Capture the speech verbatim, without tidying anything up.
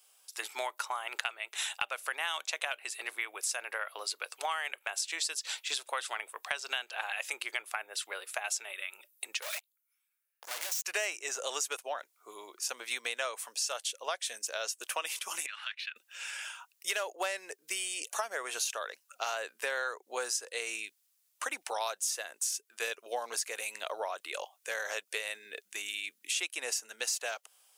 There's more Klein coming. Uh, but for now, check out his interview with Senator Elizabeth Warren of Massachusetts. She's, of course, running for president. Uh, I think you're going to find this really fascinating. Enjoy. My guest today is Elizabeth Warren, who some of you may know from such elections as the twenty twenty election. You know, when the primary was just starting, uh, there was a pretty broad sense that Warren was getting a raw deal. There had been the shakiness and the misstep